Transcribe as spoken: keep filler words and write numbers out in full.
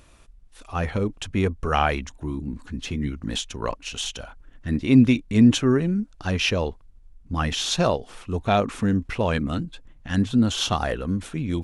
I hope to be a bridegroom, continued Mister Rochester, and in the interim I shall myself look out for employment and an asylum for you